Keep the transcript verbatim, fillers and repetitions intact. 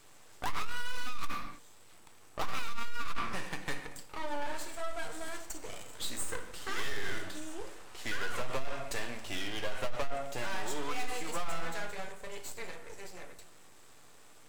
Oh, she's all about love today. She's so cute. Cute. Cute as a button, cute as a button. Uh, Ooh, she, yeah, you are. There's never, there's never